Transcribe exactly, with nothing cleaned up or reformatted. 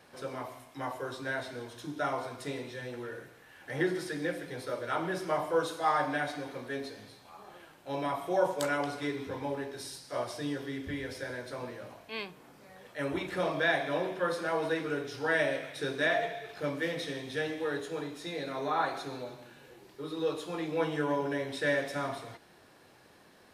To my, my first nationals, two thousand ten, January. And here's the significance of it. I missed my first five national conventions. On my fourth one, I was getting promoted to uh, senior V P in San Antonio. Mm. And we come back. The only person I was able to drag to that convention in January twenty ten, I lied to him. It was a little twenty-one-year-old named Chad Thompson.